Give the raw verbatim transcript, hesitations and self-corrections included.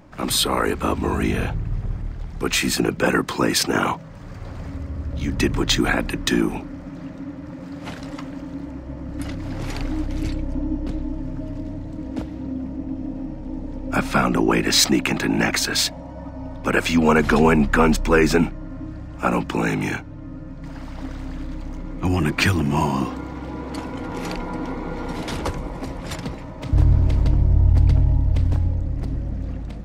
I'm sorry about Maria, but she's in a better place now. You did what you had to do. I found a way to sneak into Nexus. But if you want to go in guns blazing, I don't blame you. I want to kill them all.